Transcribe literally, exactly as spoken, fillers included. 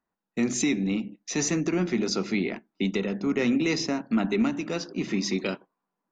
En Sídney se centró en filosofía, literatura inglesa, matemáticas y física.